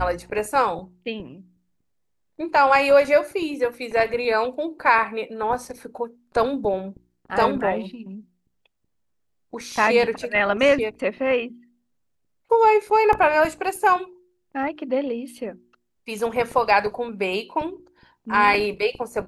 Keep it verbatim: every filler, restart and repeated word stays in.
panela de pressão? Sim. Então, aí hoje eu fiz, eu fiz agrião com carne. Nossa, ficou tão bom, Ah, eu tão bom. imagino. O Tá de cheiro, tinha panela aquele mesmo que cheiro. você fez? Foi, foi na panela de pressão. Ai, que delícia. Fiz um refogado com bacon, Hum, aí bacon,